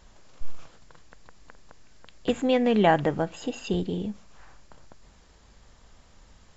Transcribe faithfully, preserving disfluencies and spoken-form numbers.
измены лядова все серии